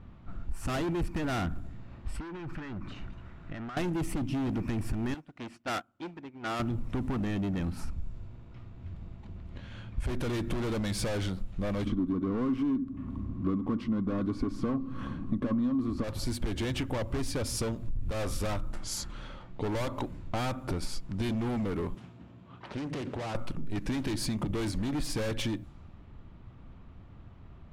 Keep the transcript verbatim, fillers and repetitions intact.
Saiba esperar. Siga em frente. É mais decidido o pensamento que está impregnado do poder de Deus. Feita a leitura da mensagem na noite do dia de hoje, dando continuidade à sessão, encaminhamos os atos do expediente com apreciação das atas. Coloco atas de número trinta e quatro e trinta e cinco, dois mil e sete